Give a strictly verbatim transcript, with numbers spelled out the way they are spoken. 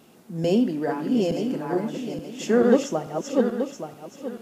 maybe Rowdy and making a wish. Sure looks like, sure looks like.